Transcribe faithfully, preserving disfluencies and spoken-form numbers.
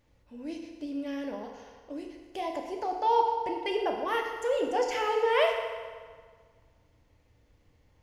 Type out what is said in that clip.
อุ้ยทีมงานเหรออุ้ยแกกับพี่โตโต้เป็นทีมแบบว่าเจ้าหญิงเจ้าชายไหม